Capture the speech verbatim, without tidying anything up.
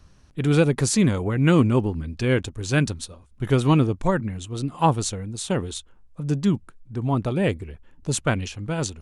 It was at a casino where no nobleman dared to present himself, because one of the partners was an officer in the service of the Duke de Montalegre, the Spanish ambassador.